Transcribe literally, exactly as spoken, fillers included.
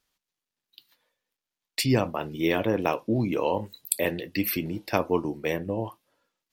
Tiamaniere la ujo en difinita volumeno